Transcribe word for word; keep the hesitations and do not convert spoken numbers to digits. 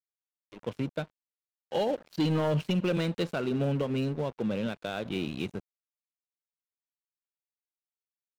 cositas. O si no, simplemente salimos un domingo a comer en la calle y eso.